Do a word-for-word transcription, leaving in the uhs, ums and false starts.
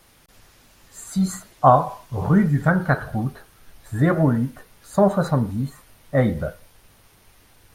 six A rue du vingt-quatre août, zéro huit, cent soixante-dix Eybe